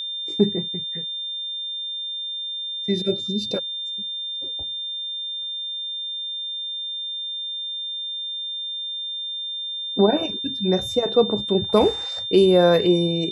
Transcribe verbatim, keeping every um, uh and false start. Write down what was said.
C'est gentil, je te... Ouais, écoute, merci à toi pour ton temps et, euh, et,